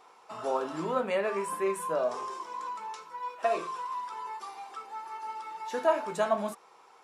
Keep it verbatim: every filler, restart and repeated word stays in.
Boludo, mira lo que es eso. Hey, yo estaba escuchando música.